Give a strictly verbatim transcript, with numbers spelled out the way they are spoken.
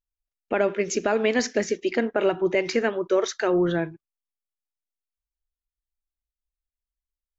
però principalment es classifiquen per la potència de motors que usen.